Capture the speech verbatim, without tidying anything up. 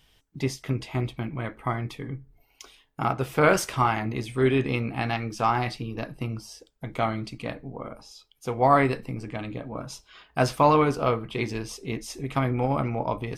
discontentment we're prone to. Uh, the first kind is rooted in an anxiety that things are going to get worse. It's a worry that things are going to get worse. As followers of Jesus, it's becoming more and more obvious